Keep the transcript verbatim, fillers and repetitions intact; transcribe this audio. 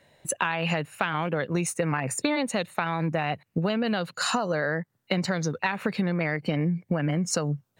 I had found, or at least in my experience, had found that women of color, in terms of African American women, so